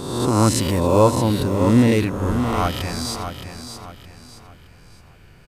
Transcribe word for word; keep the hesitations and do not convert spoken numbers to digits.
Once again, welcome to the Illuminated Podcast.